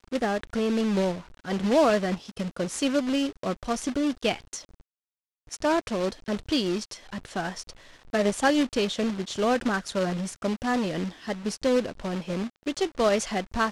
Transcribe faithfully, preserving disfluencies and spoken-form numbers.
without claiming more, and more than he can conceivably or possibly get. Startled and pleased, at first, by the salutation which Lord Maxwell and his companion had bestowed upon him, Richard Boyce had passed